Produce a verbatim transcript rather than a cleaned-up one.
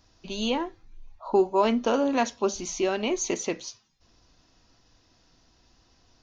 Día jugó en todas las posiciones excepto